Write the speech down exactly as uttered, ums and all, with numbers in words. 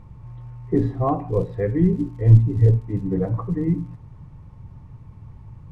His heart was heavy, and he had been melancholy.